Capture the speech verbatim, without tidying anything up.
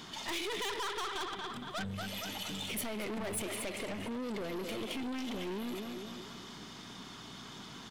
Because I don't know what sex sex that I'm going to do I look at the camera? Do I know?